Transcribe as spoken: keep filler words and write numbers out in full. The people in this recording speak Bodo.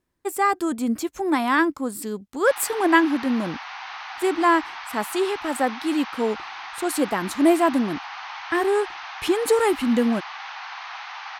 बे जादु दिन्थिफुंनाया आंखौ जोबोद सोमोनांहोदोंमोन, जेब्ला सासे हेफाजाबगिरिखौ ससे दानस'नाय जादोंमोन आरो फिन जरायफिनदोंमोन।